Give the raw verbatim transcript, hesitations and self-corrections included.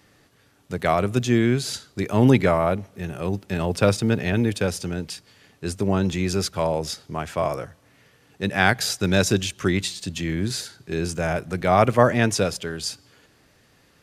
The God of the Jews, the only God in Old, in Old Testament and New Testament, is the one Jesus calls my Father. In Acts, the message preached to Jews is that the God of our ancestors